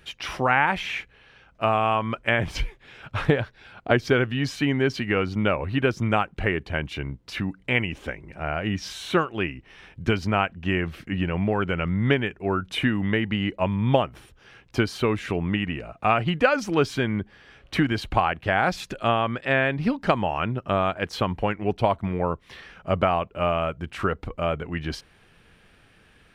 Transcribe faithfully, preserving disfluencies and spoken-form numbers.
It's trash. Um, and I, I said, have you seen this? He goes, no, he does not pay attention to anything. Uh, he certainly does not give, you know, more than a minute or two, maybe a month to social media. Uh, he does listen to this podcast, um, and he'll come on uh, at some point. We'll talk more about uh, the trip uh, that we just